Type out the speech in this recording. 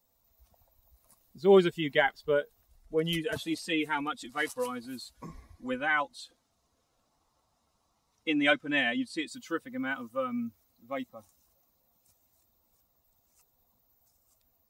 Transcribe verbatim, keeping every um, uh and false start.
There's always a few gaps, but when you actually see how much it vaporizes without in the open air, you'd see it's a terrific amount of um, vapor.